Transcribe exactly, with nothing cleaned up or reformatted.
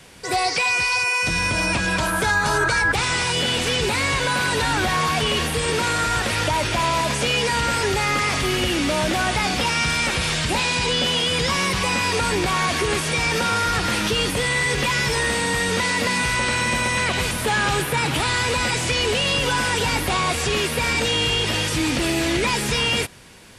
悲しみを優しさに